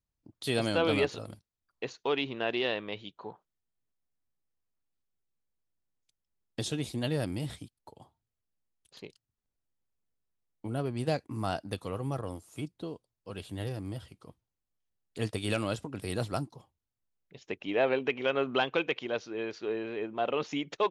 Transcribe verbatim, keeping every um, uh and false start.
Sí, dame, Esta dame bebida es, otra, dame. es originaria de México. Es originaria de México. Sí, Una bebida ma- de color marroncito, originaria de México. El tequila no es porque el tequila es blanco. es tequila. El tequila no es blanco, el tequila es, es, es- es marroncito.